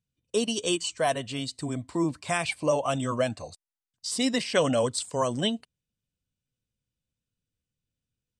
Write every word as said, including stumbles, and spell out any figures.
eighty-eight Strategies to Improve Cash Flow on Your Rentals. See the show notes for a link